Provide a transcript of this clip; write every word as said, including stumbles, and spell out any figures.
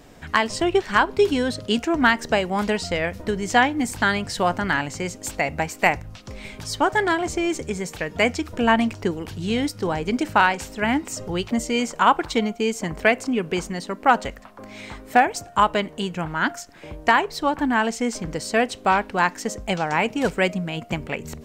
I'll show you how to use HydroMax by Wondershare to design a stunning SWOT analysis step by step. SWOT analysis is a strategic planning tool used to identify strengths, weaknesses, opportunities, and threats in your business or project. First, open HydroMax, type SWOT analysis in the search bar to access a variety of ready-made templates.